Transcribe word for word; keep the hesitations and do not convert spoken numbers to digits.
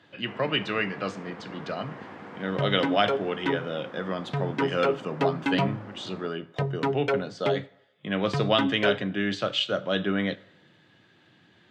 you're probably doing that doesn't need to be done. You know, I've got a whiteboard here that everyone's probably heard of, The One Thing, which is a really popular book, and it's like, you know, what's the one thing I can do such that by doing it